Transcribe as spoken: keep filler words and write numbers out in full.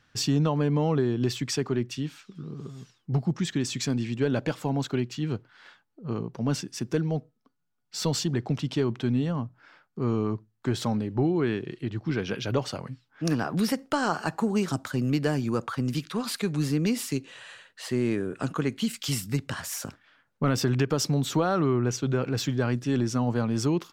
Si énormément les, les succès collectifs, le, beaucoup plus que les succès individuels, la performance collective, euh, pour moi, c'est, c'est tellement sensible et compliqué à obtenir euh, que c'en est beau, et, et du coup, j'a, j'adore ça, oui. Voilà. Vous n'êtes pas à courir après une médaille ou après une victoire. Ce que vous aimez, c'est, c'est un collectif qui se dépasse. Voilà, c'est le dépassement de soi, le, la, la solidarité les uns envers les autres.